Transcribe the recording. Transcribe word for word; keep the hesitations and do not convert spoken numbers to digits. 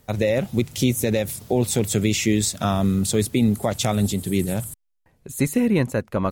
are there with kids that have all sorts of issues. Um, so it's been quite challenging to be there. Caesarean said kama